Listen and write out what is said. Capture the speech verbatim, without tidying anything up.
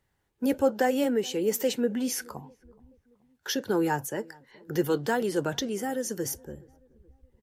Nie poddajemy się, jesteśmy blisko! Krzyknął Jacek, gdy w oddali zobaczyli zarys wyspy.